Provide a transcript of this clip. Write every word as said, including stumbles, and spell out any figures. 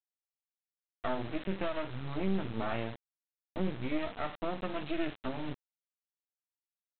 Às vinte horas no Ilhas Maia, um dia aponta uma direção